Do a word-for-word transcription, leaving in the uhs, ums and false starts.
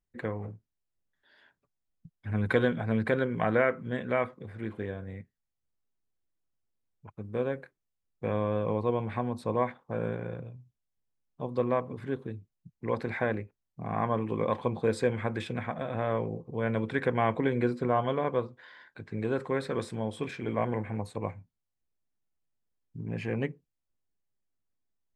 و... احنا بنتكلم احنا بنتكلم على لاعب لاعب افريقي يعني، واخد بالك. فهو طبعا محمد صلاح آه، افضل لاعب افريقي في الوقت الحالي. عمل ارقام قياسيه محدش هنا حققها، و- ويعني ابو تريكه مع كل الانجازات اللي عملها، بس كانت انجازات كويسه، بس ما وصلش للي عمله محمد صلاح. مش هنك